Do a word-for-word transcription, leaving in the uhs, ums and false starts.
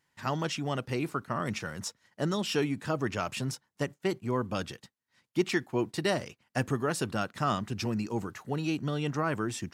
how much you want to pay for car insurance, and they'll show you coverage options that fit your budget. Get your quote today at Progressive dot com to join the over twenty-eight million drivers who